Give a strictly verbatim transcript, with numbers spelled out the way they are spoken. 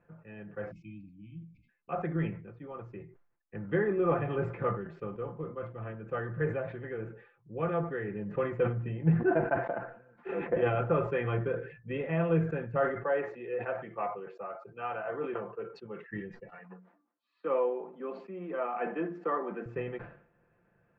and parentheses G. Lots of green, that's what you want to see. And very little analyst coverage, so don't put much behind the target price action. Look at this, one upgrade in twenty seventeen. Okay. Yeah, that's what I was saying. Like the the analyst and target price, it has to be popular stocks. If not, I really don't put too much credence behind it. So you'll see, uh, I did start with the same